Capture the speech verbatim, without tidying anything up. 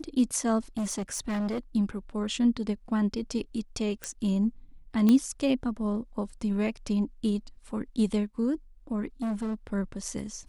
itself is expanded in proportion to the quantity it takes in and is capable of directing it for either good or evil purposes.